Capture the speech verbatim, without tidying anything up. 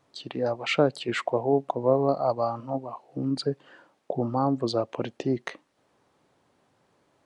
kiri abashakishwa ahubwo baba abantu bahunze ku mpamvu za politiki